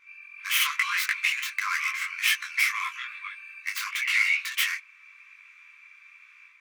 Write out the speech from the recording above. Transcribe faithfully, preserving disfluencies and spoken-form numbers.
The supply's computer guided from mission control. It's up to Kane to check.